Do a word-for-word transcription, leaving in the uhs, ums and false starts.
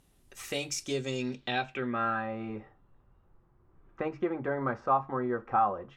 Thanksgiving after my... Thanksgiving during my sophomore year of college,